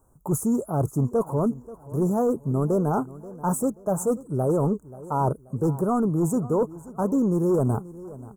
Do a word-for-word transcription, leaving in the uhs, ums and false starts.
ᱠᱩᱥᱤ ᱟᱨ ᱪᱤᱱᱛᱟᱹ ᱠᱷᱚᱱ ᱨᱤᱦᱟᱹᱭ ᱱᱚᱰᱮᱱᱟᱜ ᱟᱥᱮᱡ ᱛᱟᱥᱮᱡ ᱞᱟᱭᱚᱝ ᱟᱨ ᱵᱮᱠᱜᱨᱟᱣᱩᱱᱰ ᱢᱤউᱡᱤᱠ ᱫᱚ ᱟᱹᱰᱤ ᱱᱤᱨᱟᱹᱭ ᱟᱱᱟᱜ।